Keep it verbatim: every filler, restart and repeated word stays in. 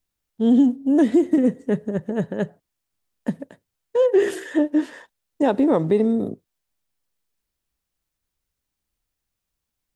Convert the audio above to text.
Ya bilmiyorum benim